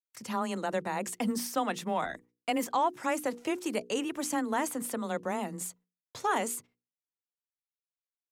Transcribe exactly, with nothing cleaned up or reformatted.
Italian leather bags, and so much more. And is all priced at fifty to eighty percent less than similar brands. Plus,